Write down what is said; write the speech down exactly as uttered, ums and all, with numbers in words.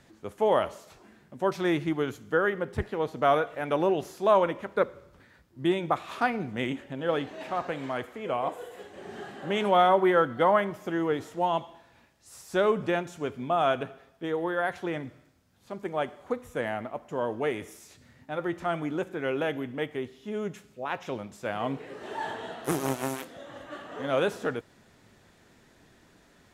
the forest. Unfortunately, he was very meticulous about it and a little slow, and he kept up being behind me and nearly chopping my feet off. Meanwhile, we are going through a swamp so dense with mud that we're actually in something like quicksand up to our waists. And every time we lifted our leg, we'd make a huge flatulent sound. You know, this sort of